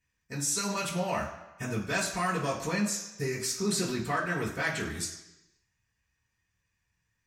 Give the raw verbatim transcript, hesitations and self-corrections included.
and so much more. And the best part about Quince, they exclusively partner with factories